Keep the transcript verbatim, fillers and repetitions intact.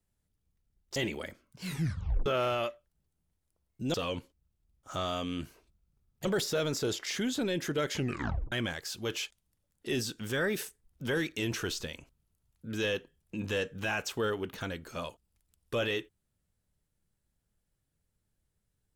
Anyway, uh, no, so, um, number seven says choose an introduction to IMAX, which is very, very interesting that, that that's where it would kind of go. But it,